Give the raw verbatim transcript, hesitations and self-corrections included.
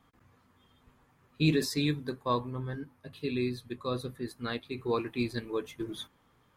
He received the cognomen "Achilles" because of his knightly qualities and virtues.